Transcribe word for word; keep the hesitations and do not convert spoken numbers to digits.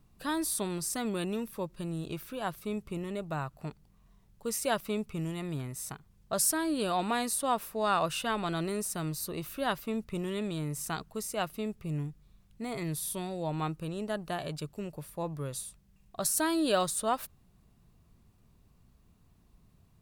Kansom sɛ mmaranimfo panyin efiri afempinu ne baako kosi afempinu ne mmiɛnsa. Ɔsan yɛ ɔman soafo a ɔhwɛ amano ne nsɛm so efiri afempinu ne mmiɛnsa kosi afempinu ne nson wɔ ɔmanpanyin dada Agyekum Kufuor brɛ so. Ɔsan yɛ ɔsoafo